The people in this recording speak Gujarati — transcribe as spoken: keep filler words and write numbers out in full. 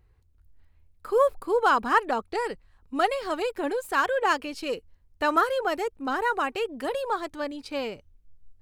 ખૂબ ખૂબ આભાર, ડોક્ટર! મને હવે ઘણું સારું લાગે છે. તમારી મદદ મારા માટે ઘણી મહત્વની છે.